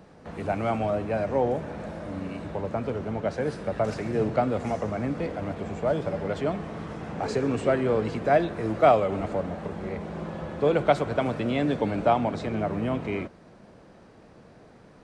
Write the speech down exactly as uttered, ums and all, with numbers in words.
Es la nueva modalidad de robo y, y por lo tanto lo que tenemos que hacer es tratar de seguir educando de forma permanente a nuestros usuarios, a la población, a ser un usuario digital educado de alguna forma, porque todos los casos que estamos teniendo, y comentábamos recién en la reunión que